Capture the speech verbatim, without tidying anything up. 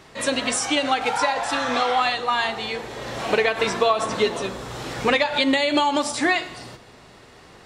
It's under your skin like a tattoo, no, I ain't lying to you. But I got these bars to get to. When I got your name, I almost tripped.